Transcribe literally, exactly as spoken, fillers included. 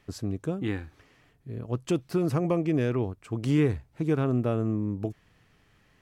않습니까? 예. 예, 어쨌든 상반기 내로 조기에 해결한다는 목